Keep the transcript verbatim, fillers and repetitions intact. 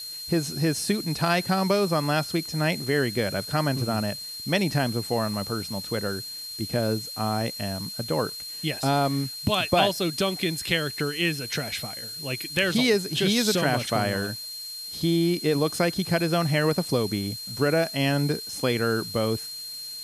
His his suit and tie combos on Last Week Tonight, very good. I've commented mm-hmm. on it many times before on my personal Twitter because I am a dork. Yes, um, but, but also Duncan's character is a trash fire. Like there's he is he is a so trash fire. He it looks like he cut his own hair with a Flowbee. Britta and Slater both